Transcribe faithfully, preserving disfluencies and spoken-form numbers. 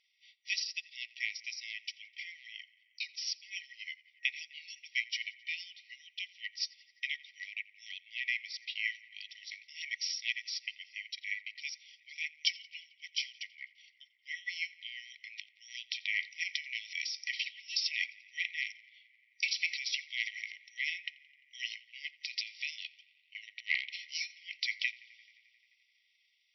This podcast is here to empower you, inspire you, and help motivate you to build your difference in a crowded world. My name is Pierre Walters, and I'm excited to speak with you today because while I don't know what you're doing or where you are in the world today, I do know this: if you're listening right now, it's because you either have a brand or you want to develop your brand. You want to get